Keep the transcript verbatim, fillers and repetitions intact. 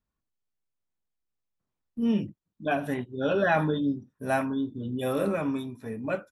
Ừ. Bạn phải nhớ là mình là mình phải nhớ là mình phải mất